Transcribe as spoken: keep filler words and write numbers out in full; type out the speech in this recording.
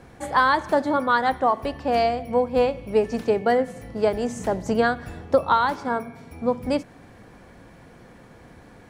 आज का जो हमारा टॉपिक है वो है वेजिटेबल्स यानी सब्ज़ियाँ। तो आज हम मुख्तलिफ